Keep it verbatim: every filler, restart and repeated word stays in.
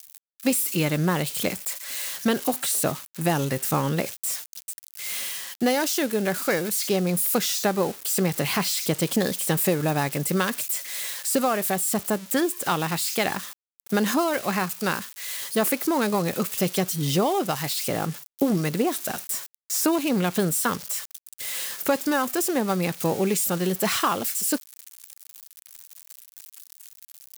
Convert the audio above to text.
Visst är det märkligt, men också väldigt vanligt. När jag tjugohundrasju skrev min första bok som heter Härskarteknik, den fula vägen till makt, så var det för att sätta dit alla härskare. Men hör och häpna, jag fick många gånger upptäcka att jag var härskaren, omedvetet. Så himla pinsamt. På ett möte som jag var med på och lyssnade lite halvt så